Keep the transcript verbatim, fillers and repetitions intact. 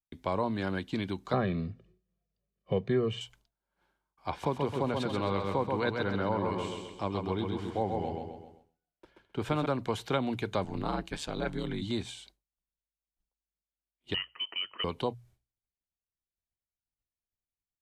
παρόμοια με εκείνη του Κάιν, ο οποίος αφότου φώνευσε τον αδελφό του έτρεμε όλος από τον πολύ του φόβο. Του φαίνονταν πως τρέμουν και τα βουνά και σαλεύει όλη η γης. Για το τόπο